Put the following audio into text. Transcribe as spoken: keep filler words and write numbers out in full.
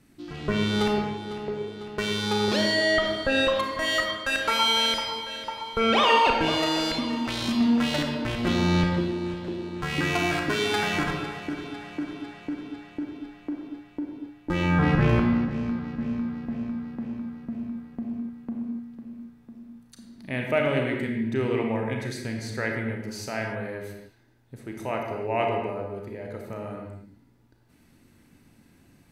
And finally, we can do a little more interesting striking of the sine wave if we clock the woggle bug with the Echophone.